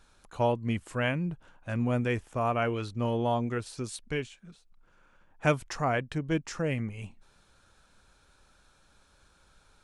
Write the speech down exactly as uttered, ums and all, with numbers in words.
called me friend, and when they thought I was no longer suspicious, have tried to betray me.